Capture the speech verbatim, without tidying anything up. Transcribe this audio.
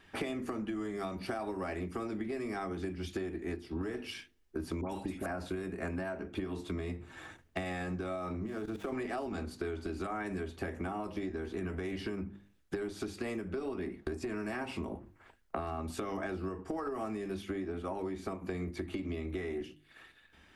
came from doing um, travel writing. From the beginning, I was interested. It's rich, it's multifaceted, and that appeals to me. And, um, you know, there's so many elements. There's design, there's technology, there's innovation, there's sustainability. It's international. Um, so as a reporter on the industry, there's always something to keep me engaged.